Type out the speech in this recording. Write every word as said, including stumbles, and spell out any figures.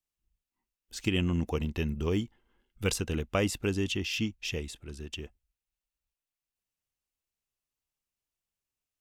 Scrie în unu Corinteni doi, versetele paisprezece și șaisprezece.